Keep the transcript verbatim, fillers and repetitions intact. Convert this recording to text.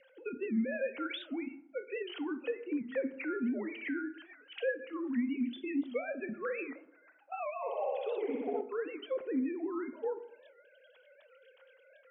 The master suite of picture-taking texture moisture sensor readings inside the crate. Oh, so incorporating something new or important.